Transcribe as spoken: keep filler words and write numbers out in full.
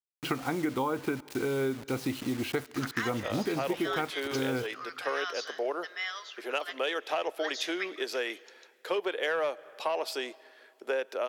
schon angedeutet, äh, dass sich ihr Geschäft insgesamt gut entwickelt hat. Äh, If you're not familiar, Title forty-two is a COVID-era policy that uh,